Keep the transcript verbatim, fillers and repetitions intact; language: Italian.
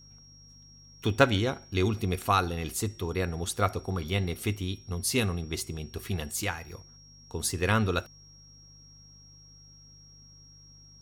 Tuttavia, le ultime falle nel settore hanno mostrato come gli N F T non siano un investimento finanziario, considerando la